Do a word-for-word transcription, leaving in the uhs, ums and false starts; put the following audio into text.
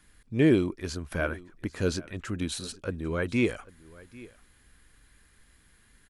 New is emphatic because it introduces a new idea.